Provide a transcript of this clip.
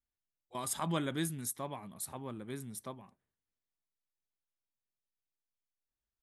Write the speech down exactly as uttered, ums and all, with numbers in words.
واصحاب ولا بيزنس؟ طبعا اصحاب ولا بيزنس طبعا.